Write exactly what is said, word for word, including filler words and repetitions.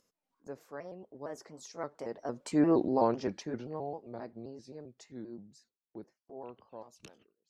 The frame was constructed of two longitudinal magnesium tubes with four crossmembers.